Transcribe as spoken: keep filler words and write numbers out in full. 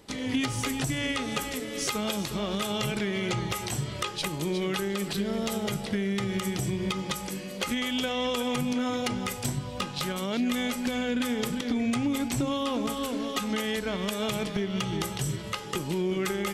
किसके सहारे छोड़ जाते हो, खिलौना जान कर तुम तो मेरा दिल तोड़